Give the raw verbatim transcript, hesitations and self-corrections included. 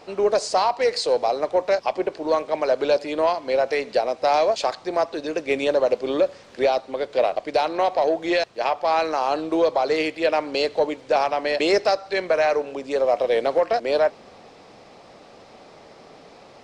ආණ්ඩුවට සාපේක්ෂව බලනකොට අපිට පුළුවන්කම ලැබිලා තියෙනවා මේ රටේ ජනතාව ශක්තිමත්ව ඉදිරියට ගෙනියන වැඩපිළිවෙල ක්‍රියාත්මක කරන්න. අපි දන්නවා පහුගිය යහපාලන ආණ්ඩුව බලයේ හිටියනම් මේ කොවිඩ් දහනවය මේ තත්ත්වයෙන් බැරෑරුම් විදියට රටට එනකොට මේ රට